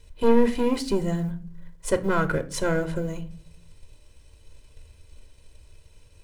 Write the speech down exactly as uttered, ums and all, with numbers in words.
"He refused you, then?" said Margaret sorrowfully.